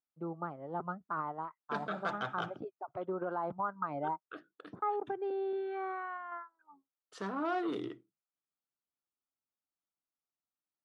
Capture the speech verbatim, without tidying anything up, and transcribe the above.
ดูใหม่แล้วละมั้งตายแล้วตายแล้วฉันต้องนั่งทำไม่ชินกลับไปดูโดราเอมอนใหม่แล้วใช่ปะเนี่ยใช่